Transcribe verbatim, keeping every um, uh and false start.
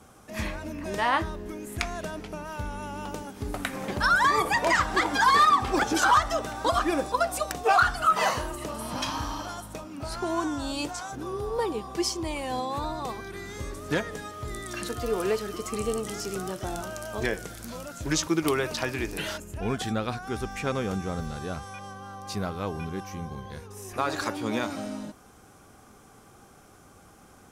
간다. 아, 잠깐! 어, 어머, 어머, 지금 뭐 하는 거야? 소은이 정말 예쁘시네요. 예? 가족들이 원래 저렇게 들이대는 기질이 있나 봐요. 어? 네, 우리 식구들이 원래 잘 들이대요. 오늘 진아가 학교에서 피아노 연주하는 날이야. 진아가 오늘의 주인공이래. 나 아직 가평이야.